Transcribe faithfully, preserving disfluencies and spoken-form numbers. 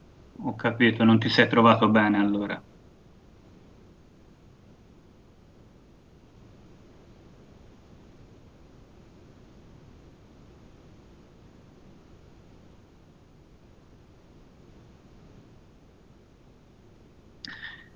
Ho capito, non ti sei trovato bene allora.